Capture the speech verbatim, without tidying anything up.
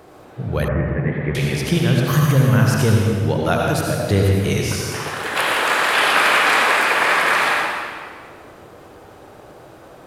When he's finished giving his keynote, I'm going to ask him what that perspective is.